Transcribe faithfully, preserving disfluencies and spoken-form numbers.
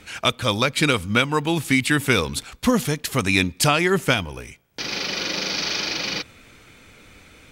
A collection of memorable feature films, perfect for the entire family.